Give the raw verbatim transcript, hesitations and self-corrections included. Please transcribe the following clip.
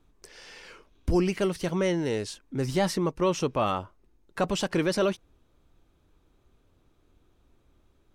Πολύ καλοφτιαγμένες, με διάσημα πρόσωπα, κάπως ακριβές αλλά όχι